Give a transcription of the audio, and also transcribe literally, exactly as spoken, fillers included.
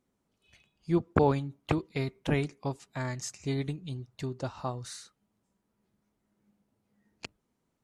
You point to a trail of ants leading into the house.